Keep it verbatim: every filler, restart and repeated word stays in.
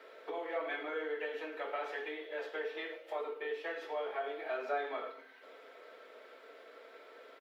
improve your memory retention capacity, especially for the patients who are having Alzheimer's.